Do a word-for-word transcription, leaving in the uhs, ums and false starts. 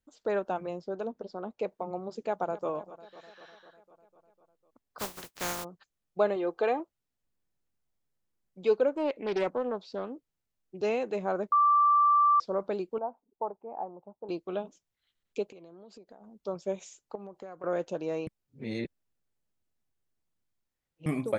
pero también soy de las personas que pongo música para todo. Complicado. Bueno, yo creo, yo creo que me iría por la opción de dejar de solo películas, porque hay muchas películas que tienen música, entonces como que aprovecharía ahí. Y ¿Tú?